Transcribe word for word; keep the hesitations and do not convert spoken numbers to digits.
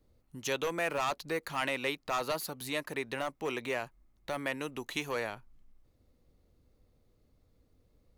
ਜਦੋਂ ਮੈਂ ਰਾਤ ਦੇ ਖਾਣੇ ਲਈ ਤਾਜ਼ਾ ਸਬਜ਼ੀਆਂ ਖ਼ਰੀਦਣਾ ਭੁੱਲ ਗਿਆ ਤਾਂ ਮੈਨੂੰ ਦੁਖੀ ਹੋਇਆ।